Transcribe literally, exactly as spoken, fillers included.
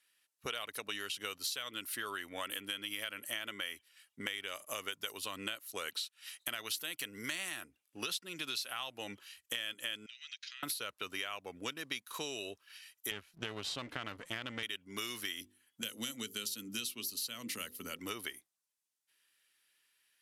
put out a couple of years ago, the Sound and Fury one, and then he had an anime made of it that was on Netflix. And I was thinking, man, listening to this album and, and knowing the concept of the album, wouldn't it be cool if there was some kind of animated movie that went with this and this was the soundtrack for that movie?